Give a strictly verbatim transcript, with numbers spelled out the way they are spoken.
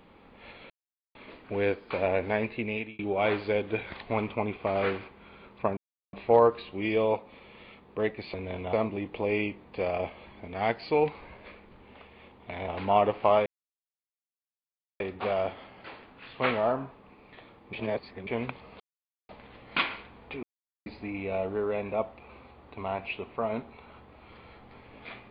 with uh, nineteen eighty Y Z one twenty-five front forks, wheel, brake and an assembly plate, uh, an axle, and a modified uh, swing arm, engine. To raise the uh, rear end up to match the front.